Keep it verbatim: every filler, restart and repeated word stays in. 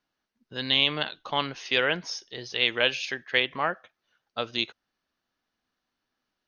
The name Confurence is a registered trademark of the